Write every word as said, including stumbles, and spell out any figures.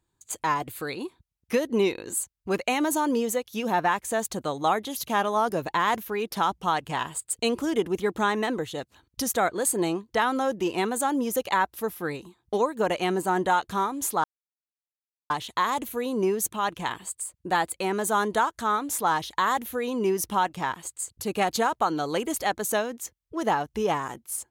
It's ad-free. Good news. With Amazon Music, you have access to the largest catalog of ad-free top podcasts included with your Prime membership. To start listening, download the Amazon Music app for free or go to amazon.com slash ad-free news podcasts. That's amazon.com slash ad-free news podcasts to catch up on the latest episodes without the ads.